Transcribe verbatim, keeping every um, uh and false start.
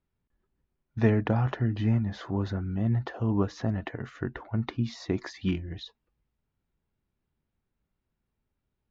Their daughter Janice was a Manitoba senator for twenty-six years.